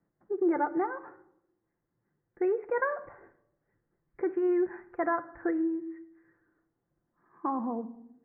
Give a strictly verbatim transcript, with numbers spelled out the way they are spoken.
You can get up now. Please get up. Could you get up, please? Oh,